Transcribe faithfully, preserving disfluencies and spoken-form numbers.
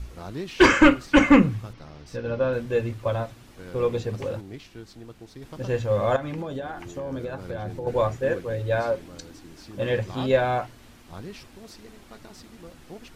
Se trata de, de disparar todo lo que se pueda. Es eso, ahora mismo ya solo me queda esperar. Poco puedo hacer, pues ya energía